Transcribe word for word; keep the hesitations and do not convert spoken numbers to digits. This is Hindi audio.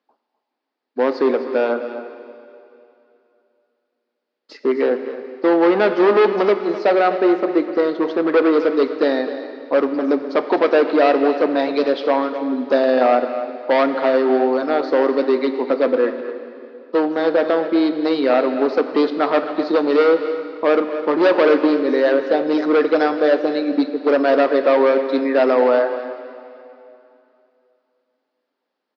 बहुत सही लगता है। ठीक है, तो वही ना, जो लोग मतलब इंस्टाग्राम पे ये सब देखते हैं, सोशल मीडिया पे ये सब देखते हैं, और मतलब सबको पता है कि यार वो सब महंगे रेस्टोरेंट में मिलता है यार, कौन खाए वो, है ना, सौ रुपये दे के छोटा सा ब्रेड। तो मैं कहता हूँ कि नहीं यार, वो सब टेस्ट ना हर किसी को मिले और बढ़िया क्वालिटी मिले यार। वैसे मिल्क ब्रेड के नाम पे ऐसा नहीं कि बीच में पूरा मैदा फेंका हुआ है, चीनी डाला हुआ है।